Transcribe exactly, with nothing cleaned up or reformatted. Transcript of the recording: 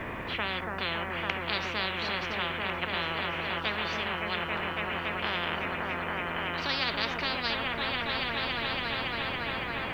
trained there instead of just talking about every single one of them. Uh, so yeah, that's kind of like